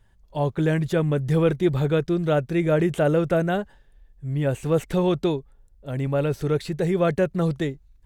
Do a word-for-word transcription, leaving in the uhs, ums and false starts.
ऑकलँडच्या मध्यवर्ती भागातून रात्री गाडी चालवताना मी अस्वस्थ होतो आणि मला सुरक्षितही वाटत नव्हते.